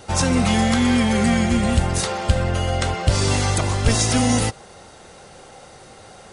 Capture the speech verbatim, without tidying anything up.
Glüht, doch bist du